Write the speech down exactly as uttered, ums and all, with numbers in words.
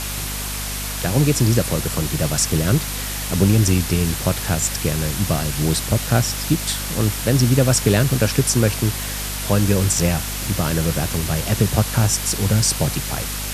Darum geht es in dieser Folge von Wieder was gelernt. Abonnieren Sie den Podcast gerne überall, wo es Podcasts gibt. Und wenn Sie Wieder was gelernt unterstützen möchten, freuen wir uns sehr über eine Bewertung bei Apple Podcasts oder Spotify.